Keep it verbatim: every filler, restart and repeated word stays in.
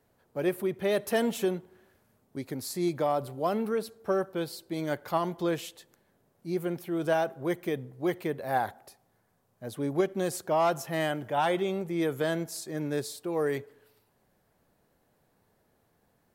But if we pay attention, we can see God's wondrous purpose being accomplished even through that wicked, wicked act. As we witness God's hand guiding the events in this story,